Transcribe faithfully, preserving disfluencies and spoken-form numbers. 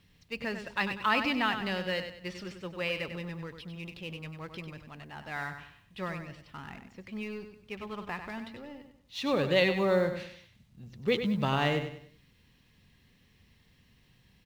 Because I mean, I did not know that this was the way that women were communicating and working with one another during this time. So can you give a little background to it? Sure. They were written by